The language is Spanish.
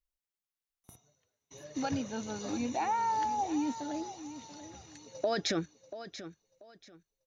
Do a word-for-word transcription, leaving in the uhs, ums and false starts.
Bonitos los de... ¡Ay! Yo estaba ahí. Ocho, ocho, ocho, ocho.